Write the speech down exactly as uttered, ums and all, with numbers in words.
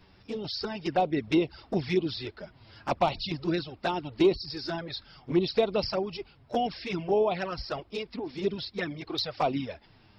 e no sangue da bebê o vírus Zika. A partir do resultado desses exames, o Ministério da Saúde confirmou a relação entre o vírus e a microcefalia.